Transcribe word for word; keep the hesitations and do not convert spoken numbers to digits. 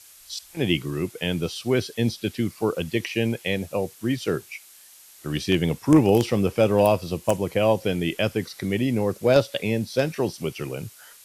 Sanity Group, and the Swiss Institute for Addiction and Health Research. After receiving approvals from the Federal Office of Public Health and the Ethics Committee, Northwest and Central Switzerland,